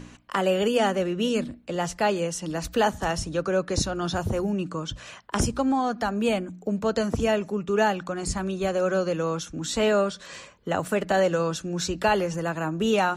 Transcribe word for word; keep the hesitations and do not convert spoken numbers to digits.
alegría de vivir en las calles, en las plazas, y yo creo que eso nos hace únicos, así como también un potencial cultural con esa milla de oro de los museos, la oferta de los musicales de la Gran Vía,